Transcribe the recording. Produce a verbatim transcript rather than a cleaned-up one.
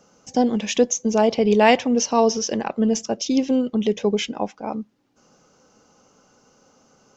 unterstützten seither die Leitung des Hauses in administrativen und liturgischen Aufgaben.